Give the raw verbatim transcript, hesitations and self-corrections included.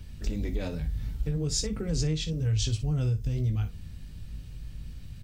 working together. And with synchronization, there's just one other thing you might